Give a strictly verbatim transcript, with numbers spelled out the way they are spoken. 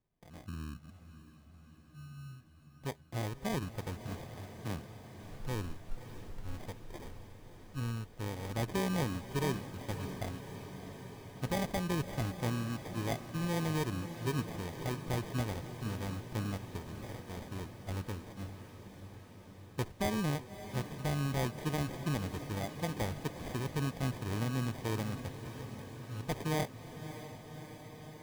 あ、あ、タオルいただきます。はい。タオル。えーと、ラジオネーム黒石さじさん。片山さん、出口さん、こんにちは。金曜の夜に出口を再開しながら進める人になっております。すごい、ありがたいですね。お二人の雑談が一番好きなのですが、今回はちょっと仕事に関するお悩みの相談をさせていただきます。私は